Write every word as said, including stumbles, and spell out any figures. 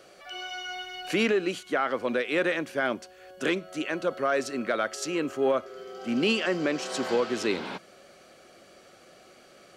Viele Lichtjahre von der Erde entfernt dringt die Enterprise in Galaxien vor, die nie ein Mensch zuvor gesehen hat.